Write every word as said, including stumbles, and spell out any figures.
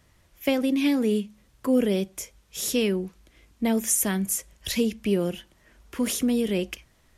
Felinheli, Gwryd, Lliw, Nawddsant, Rheibiwr, Pwllmeurig.